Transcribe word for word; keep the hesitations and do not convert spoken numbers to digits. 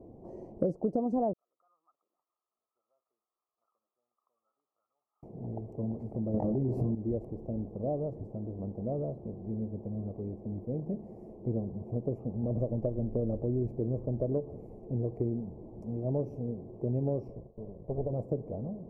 Escuchamos al alcalde. Con, con Valladolid son vías que están cerradas, que están desmanteladas, que tienen que tener una proyección diferente, pero nosotros vamos a contar con todo el apoyo y esperemos contarlo en lo que, digamos, eh, tenemos un poco más cerca, ¿no?